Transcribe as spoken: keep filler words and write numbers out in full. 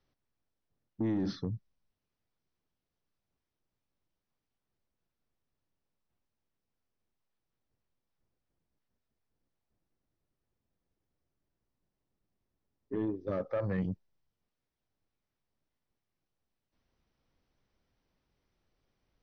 Isso. Exatamente.